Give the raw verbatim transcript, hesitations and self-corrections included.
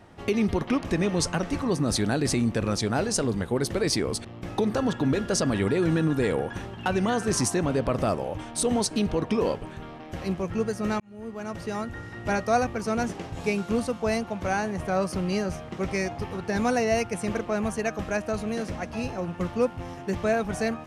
En Importclub tenemos artículos nacionales e internacionales a los mejores precios. Contamos con ventas a mayoreo y menudeo, además de sistema de apartado. Somos Importclub. Importclub es una muy buena opción para todas las personas que incluso pueden comprar en Estados Unidos, porque tenemos la idea de que siempre podemos ir a comprar a Estados Unidos. Aquí a Importclub les puede ofrecer